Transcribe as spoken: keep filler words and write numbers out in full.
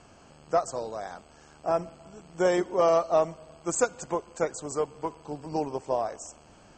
That's how old I am. Um, they were, um, the set-to-book text was a book called The Lord of the Flies.